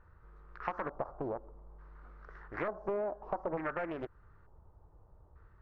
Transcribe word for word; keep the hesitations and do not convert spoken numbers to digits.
حسب التخطيط غزة حسب المباني اللي